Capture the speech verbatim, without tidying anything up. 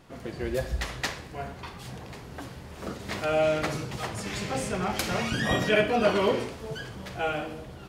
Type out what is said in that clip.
On fait dire. Ouais. Euh, je sais pas si ça marche, hein. Alors, je vais répondre à voix haute. Euh,